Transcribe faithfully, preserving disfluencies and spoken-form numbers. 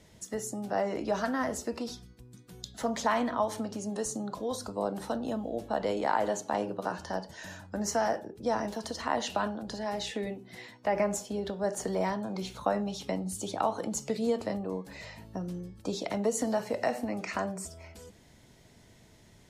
Wissen, weil Johanna ist wirklich von klein auf mit diesem Wissen groß geworden von ihrem Opa, der ihr all das beigebracht hat. Und es war ja einfach total spannend und total schön, da ganz viel drüber zu lernen. Und ich freue mich, wenn es dich auch inspiriert, wenn du ähm, dich ein bisschen dafür öffnen kannst,